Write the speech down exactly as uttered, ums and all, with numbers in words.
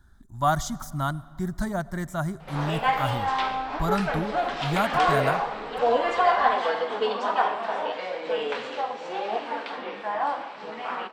वार्षिक स्नान तीर्थयात्रेचाही उल्लेख आहे, परंतु यात त्याला